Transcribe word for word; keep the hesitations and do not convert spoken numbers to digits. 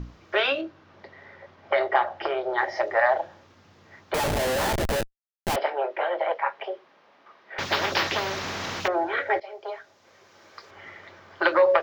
dan kakinya segar, dia benar aja minggal dari kaki. Karena kaki punya aja dia. Lego